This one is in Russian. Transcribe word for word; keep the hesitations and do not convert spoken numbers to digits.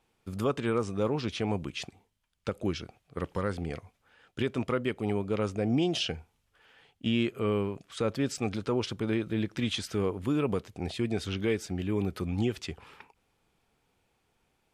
в два-три раза дороже, чем обычный. Такой же по размеру. При этом пробег у него гораздо меньше. И, соответственно, для того, чтобы это электричество выработать, на сегодня сжигается миллионы тонн нефти.